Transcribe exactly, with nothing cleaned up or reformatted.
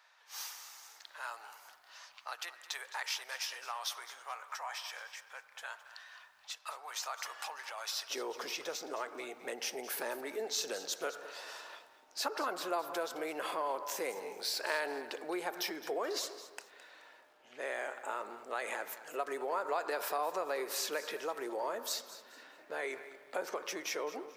Um, I didn't do, actually mention it last week as well at Christchurch, but uh, I always like to apologise to Jill because she doesn't like me mentioning family incidents, but sometimes love does mean hard things, and we have two boys. They're, um, they have a lovely wife, like their father, they've selected lovely wives. They both got two children.